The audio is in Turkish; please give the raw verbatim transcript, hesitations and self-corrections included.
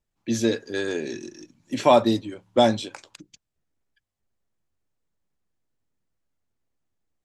bize e, ifade ediyor bence.